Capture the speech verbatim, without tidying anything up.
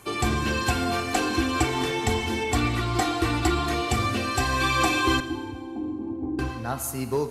নাচিব